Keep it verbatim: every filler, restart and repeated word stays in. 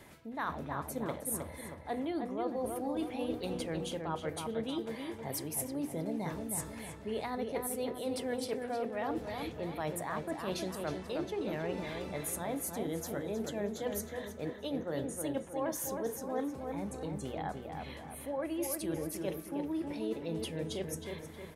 Now, what to miss. A new global fully paid internship opportunity has recently been announced. The Aniket Singh Internship Program invites applications from engineering and science students for internships in England, Singapore, Switzerland, and India. forty students get fully paid internships